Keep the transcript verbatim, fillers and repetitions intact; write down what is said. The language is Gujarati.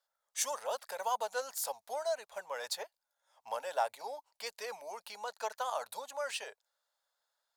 શું રદ કરવા બદલ સંપૂર્ણ રિફંડ મળે છે? મને લાગ્યું કે તે મૂળ કિંમત કરતાં અડધું જ મળશે.